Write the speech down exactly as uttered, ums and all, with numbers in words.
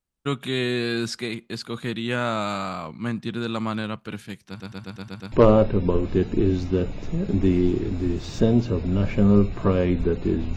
Creo que es que escogería mentir de la manera perfecta. Part about it is that the the sense of national pride that is